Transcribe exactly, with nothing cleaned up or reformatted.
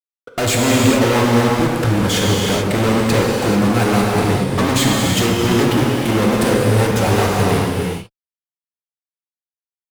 ꯑꯖꯃꯦꯔꯒꯤ ꯑꯋꯥꯡ-ꯅꯣꯡꯄꯣꯛ ꯊꯪꯕ ꯁꯔꯨꯛꯇ ꯀꯤꯂꯣꯃꯤꯇꯔ ꯀꯨꯟꯃꯉꯥ ꯂꯥꯞꯄꯅꯤ ꯑꯃꯁꯨꯡ ꯖꯣꯏꯄꯨꯔꯗꯒꯤ ꯀꯤꯂꯣꯃꯤꯇꯔ ꯃꯧꯗ꯭ꯔꯥ ꯂꯥꯞꯄꯅꯤ꯫